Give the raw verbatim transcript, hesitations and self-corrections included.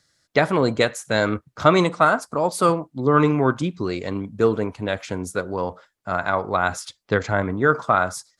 definitely gets them coming to class, but also learning more deeply and building connections that will uh, outlast their time in your class.